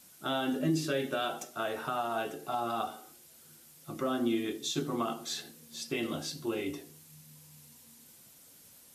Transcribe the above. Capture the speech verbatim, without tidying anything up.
and inside that I had a, a brand new Supermax stainless blade.